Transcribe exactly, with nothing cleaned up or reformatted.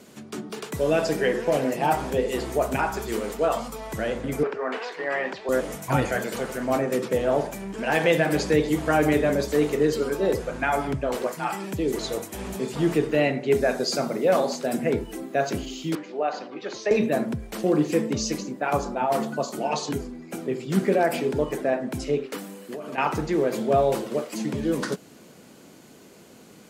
Well, that's a great point. I mean, half of it is what not to do as well, right? You go through an experience where a contractor took your money, they bailed. I mean, I made that mistake. You probably made that mistake. It is what it is. But now you know what not to do. So if you could then give that to somebody else, then, hey, that's a huge lesson. You just saved them forty, fifty, sixty thousand dollars plus lawsuits. If you could actually look at that and take what not to do as well as what to do.